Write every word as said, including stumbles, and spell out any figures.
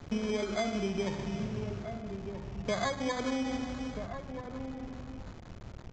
والأمر به. فأول